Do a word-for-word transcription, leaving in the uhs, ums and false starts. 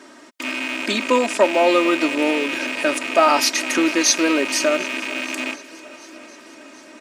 People from all over the world have passed through this village, son.